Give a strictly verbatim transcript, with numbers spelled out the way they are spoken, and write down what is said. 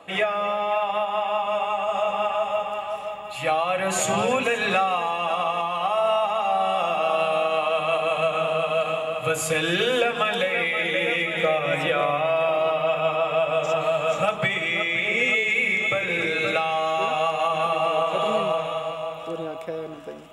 या या रसूल अल्लाह वसल्लम अलैका या हबीब अल्लाह।